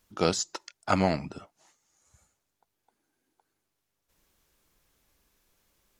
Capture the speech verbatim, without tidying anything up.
Ghost, Amande.